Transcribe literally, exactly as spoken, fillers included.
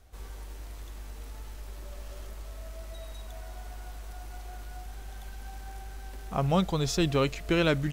À moins qu'on essaye de récupérer la bulle